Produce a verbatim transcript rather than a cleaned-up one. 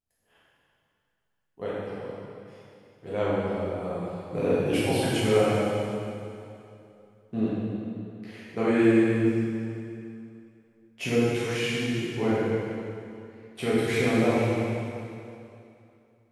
Ouais, je vois. Mais là, ouais, là, là- et je pense que tu vas. Hmm. Non, mais tu vas toucher. Ouais, tu vas toucher un large.